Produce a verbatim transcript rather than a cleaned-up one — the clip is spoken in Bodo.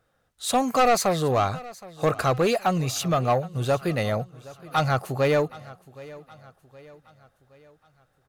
शंकराचार्यआ हरखाबै आंनि सिमाङाव नुजाफैनायाव आंहा खुगायाव